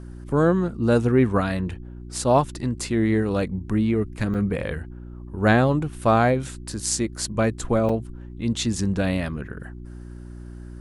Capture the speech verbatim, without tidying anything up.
Firm, leathery rind, soft interior like brie or camembert, round five to six by twelve inches in diameter.